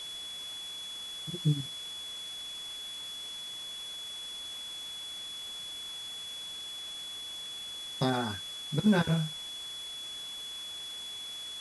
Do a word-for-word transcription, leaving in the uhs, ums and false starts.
Mhm. Nah, benar.